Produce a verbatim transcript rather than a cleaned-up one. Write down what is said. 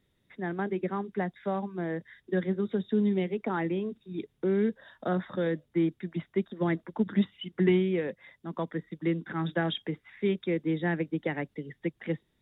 finalement des grandes plateformes de réseaux sociaux numériques en ligne qui, eux, offrent des publicités qui vont être beaucoup plus ciblées. Donc, on peut cibler une tranche d'âge spécifique, des gens avec des caractéristiques très